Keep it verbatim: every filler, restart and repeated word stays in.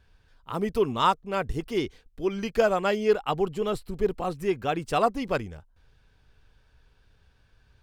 আমি তো নাক না ঢেকে পল্লিকারানাইয়ের আবর্জনার স্তূপের পাশ দিয়ে গাড়ি চালাতেই পারি না।